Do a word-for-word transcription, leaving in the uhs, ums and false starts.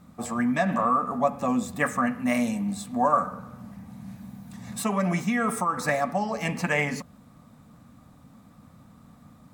remember what those different names were. So when we hear, for example, in today's